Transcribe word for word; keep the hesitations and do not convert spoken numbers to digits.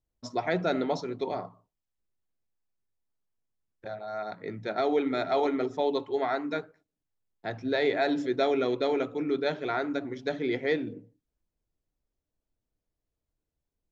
مصلحتها ان مصر تقع. انت اول ما اول ما الفوضى تقوم عندك، هتلاقي ألف دولة ودولة كله داخل عندك، مش داخل يحل.